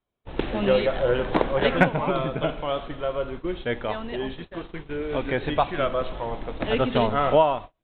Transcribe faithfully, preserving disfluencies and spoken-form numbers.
On est... euh, regardez sur un truc là-bas de gauche. D'accord. Et, et jusqu'au truc de. Ok, c'est parti. Là-bas, je crois. Attention. trois.